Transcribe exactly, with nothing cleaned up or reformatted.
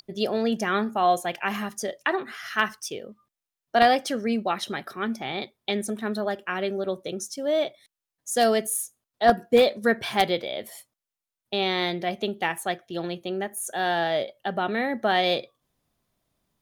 The only downfall is, like, I have to I don't have to, but I like to rewatch my content, and sometimes I like adding little things to it, so it's a bit repetitive, and I think that's, like, the only thing that's, uh, a bummer, but